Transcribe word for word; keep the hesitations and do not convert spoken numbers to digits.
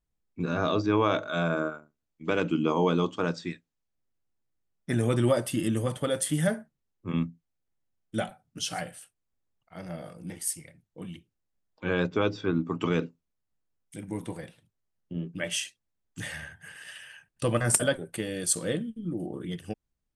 لا، قصدي هو آه بلده اللي هو اللي هو اتولد فيها. اللي هو دلوقتي اللي هو اتولد فيها؟ مم. لا مش عارف. انا ناسي يعني، قول لي. آه، اتولد في البرتغال. البرتغال. مم. ماشي. طب انا هسألك آه، سؤال، ويعني هو